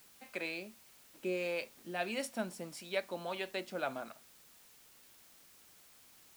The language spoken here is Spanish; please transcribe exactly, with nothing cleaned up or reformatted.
cree que la vida es tan sencilla como yo te echo la mano.